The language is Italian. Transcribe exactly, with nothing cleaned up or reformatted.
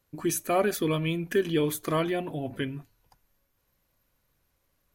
Conquistare solamente gli Australian Open.